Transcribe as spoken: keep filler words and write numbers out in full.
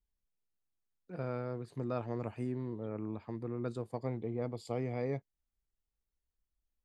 آه بسم الله الرحمن الرحيم. آه الحمد لله الذي وفقني الإجابة الصحيحة هي